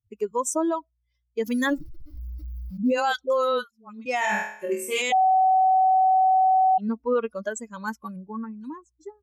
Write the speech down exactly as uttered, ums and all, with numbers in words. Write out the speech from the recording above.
se quedó solo y al final vio a toda su familia crecer y no pudo reencontrarse jamás con ninguno y nomás ya